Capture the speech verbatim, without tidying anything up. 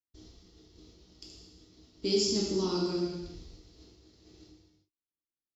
Песня Плага.